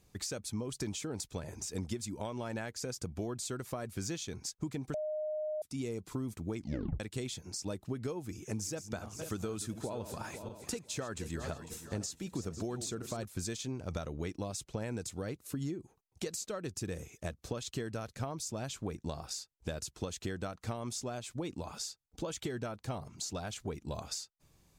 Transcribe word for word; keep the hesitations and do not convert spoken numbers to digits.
accepts most insurance plans, and gives you online access to board-certified physicians who can prescribe F D A-approved weight medications like Wegovy and Zepbound for those who qualify. Take charge of your health and speak with a board-certified physician about a weight loss plan that's right for you. Get started today at plushcare.com slash weight loss. That's plushcare.com slash weight loss. plushcare.com slash weight loss.